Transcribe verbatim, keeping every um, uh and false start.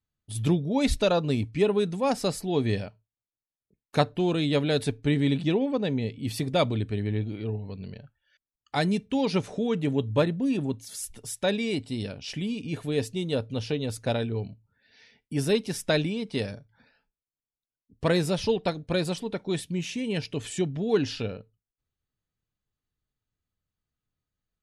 С другой стороны, первые два сословия, которые являются привилегированными и всегда были привилегированными, они тоже в ходе вот борьбы вот столетия шли их выяснение отношения с королем. И за эти столетия произошло, так, произошло такое смещение, что все больше